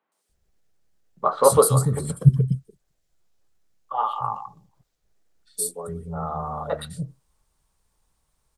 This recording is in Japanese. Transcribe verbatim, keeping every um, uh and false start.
まあ、そりゃそうですよね。ああ、すごいなぁ。